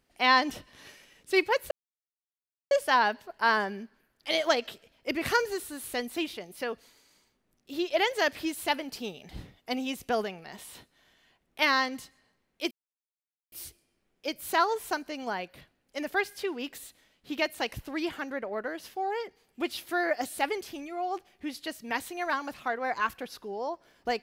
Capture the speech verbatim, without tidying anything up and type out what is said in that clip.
And so he puts this up, um, and it like it becomes this, this sensation. So he, it ends up he's seventeen, and he's building this, and it it sells something like in the first two weeks he gets like three hundred orders for it, which for a seventeen-year-old who's just messing around with hardware after school, like